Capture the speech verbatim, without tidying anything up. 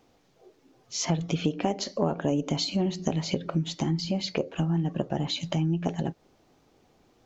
Certificats o acreditacions de les circumstàncies que proven la preparació tècnica de la prova.